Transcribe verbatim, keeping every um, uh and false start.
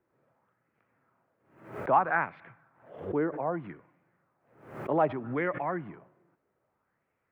God asked, where are you? Elijah, where are you?